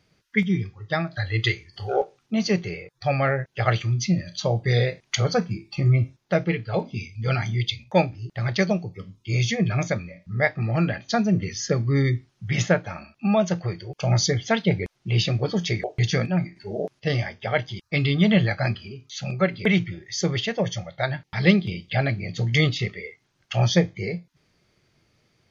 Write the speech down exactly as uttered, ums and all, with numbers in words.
必须有将带来这一多，你这得他们两个雄心操别朝着的天命，代表了高级有难有情，讲的两个交通股票，也就两十年，麦克莫兰真正的社会比赛等，么子轨道装饰设计的理性合作企业，也就能有多。天涯价的，印度人来讲的，从个的比较社会协调中的呢，阿人的将那个做军设备装饰的。